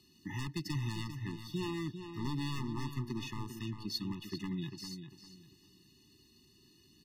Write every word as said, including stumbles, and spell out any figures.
We're happy to have her here. Olivia, welcome to the show. Thank you so much for joining us.